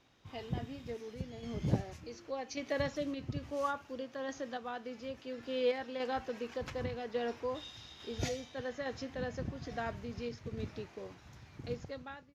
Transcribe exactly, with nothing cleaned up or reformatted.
फैलना भी ज़रूरी नहीं होता है। इसको अच्छी तरह से मिट्टी को आप पूरी तरह से दबा दीजिए, क्योंकि एयर लेगा तो दिक्कत करेगा जड़ को, इसलिए इस तरह से अच्छी तरह से कुछ दाब दीजिए इसको, मिट्टी को। इसके बाद